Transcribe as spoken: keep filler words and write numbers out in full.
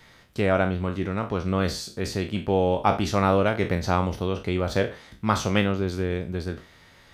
que ahora mismo el Girona pues no es ese equipo apisonadora que pensábamos todos que iba a ser, más o menos desde, desde el...